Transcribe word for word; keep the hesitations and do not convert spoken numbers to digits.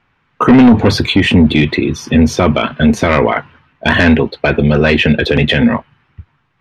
Criminal prosecution duties in Sabah and Sarawak are handled by the Malaysian Attorney General.